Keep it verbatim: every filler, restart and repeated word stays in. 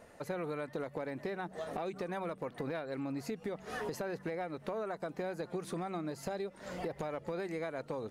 Hacerlo durante la cuarentena, hoy tenemos la oportunidad, el municipio está desplegando todas las cantidades de recursos humanos necesarios para poder llegar a todos.